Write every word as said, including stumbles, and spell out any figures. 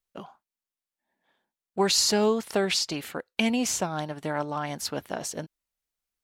We're so thirsty for any sign of their alliance with us, and